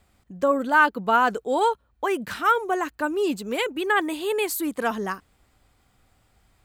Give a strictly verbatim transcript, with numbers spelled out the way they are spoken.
दौड़लाक बाद ओ ओहि घामवला कमीजमे बिना नहेने सूति रहलाह।